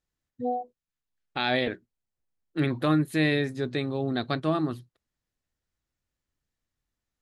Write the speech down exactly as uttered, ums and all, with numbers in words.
A ver, entonces yo tengo una. ¿Cuánto vamos?